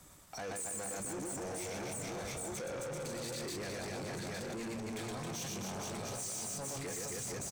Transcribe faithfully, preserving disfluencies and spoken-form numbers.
Als veröffentlichte er den mutanischen Nachlass von